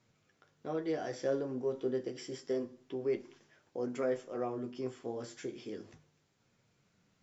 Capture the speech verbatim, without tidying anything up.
nowadays I seldom go to the taxi stand to wait or drive around looking for a straight hail